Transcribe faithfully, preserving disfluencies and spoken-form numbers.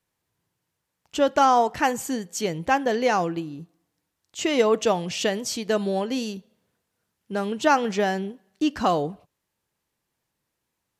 这道看似简单的料理，却有种神奇的魔力，能让人一口